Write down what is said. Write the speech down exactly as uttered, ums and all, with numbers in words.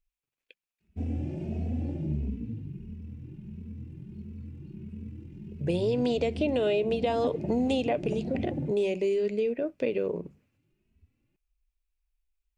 Ve, mira que no he mirado ni la película ni he leído el libro, pero